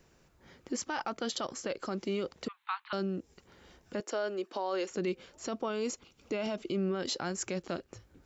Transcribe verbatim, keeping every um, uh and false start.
Despite aftershocks that continued to batter, batter Nepal yesterday, Singaporeans there have emerged unscathed.